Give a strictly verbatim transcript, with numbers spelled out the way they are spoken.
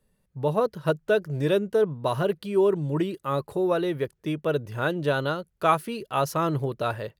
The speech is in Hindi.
बहुत हद तक निरंतर बाहर की ओर मुड़ी आँखों वाले व्यक्ति पर ध्यान जाना काफी आसान होता है।